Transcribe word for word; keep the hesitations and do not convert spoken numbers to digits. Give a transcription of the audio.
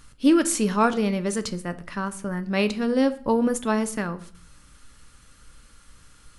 He would see hardly any visitors at the castle and made her live almost by herself.